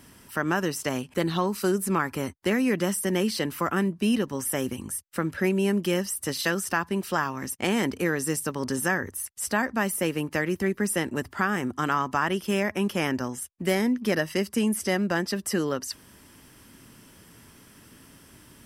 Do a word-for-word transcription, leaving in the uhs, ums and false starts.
For Mother's Day, then Whole Foods Market. They're your destination for unbeatable savings. From premium gifts to show-stopping flowers and irresistible desserts. Start by saving thirty-three percent with Prime on all body care and candles. Then get a fifteen stem bunch of tulips